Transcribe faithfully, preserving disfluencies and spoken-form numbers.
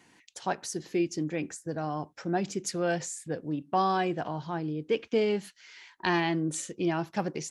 types of foods and drinks that are promoted to us, that we buy, that are highly addictive. And, you know, I've covered this